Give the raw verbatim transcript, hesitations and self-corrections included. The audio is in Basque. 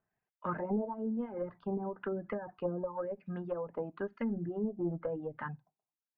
Horren eragina ederki neurtu dute arkeologoek mila urte dituzten bi biltegietan.